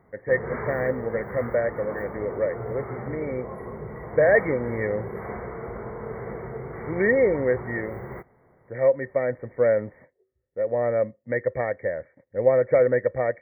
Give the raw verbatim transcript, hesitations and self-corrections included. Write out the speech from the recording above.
We're going to take some time, we're going to come back, and we're going to do it right. So this is me begging you, pleading with you to help me find some friends that want to make a podcast. They want to try to make a podcast.